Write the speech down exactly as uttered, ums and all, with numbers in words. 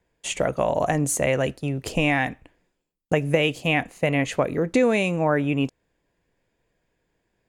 struggle and say like, you can't, like they can't finish what you're doing, or you need